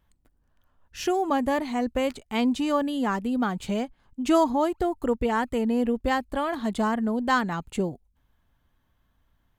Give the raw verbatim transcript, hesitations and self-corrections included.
શું mother HelpAge એનજીઓની યાદીમાં છે? જો હોય તો કૃપયા તેને રૂપિયા ત્રણ હજારનું દાન આપજો.